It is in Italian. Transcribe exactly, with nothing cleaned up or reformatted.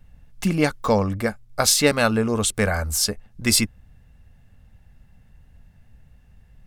ti li accolga assieme alle loro speranze, desideri